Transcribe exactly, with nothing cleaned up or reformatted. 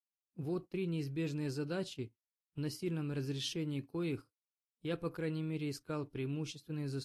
Вот три неизбежные задачи, в насильном разрешении коих я, по крайней мере, искал преимущественные заслуги.